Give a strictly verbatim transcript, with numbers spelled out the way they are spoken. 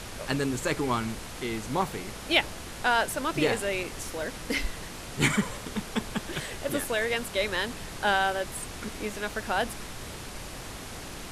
And then the second one is Muffy. Yeah. Uh, so Muffy yeah. is a slur. It's yeah. a slur against gay men. Uh, that's used enough for C O Ds.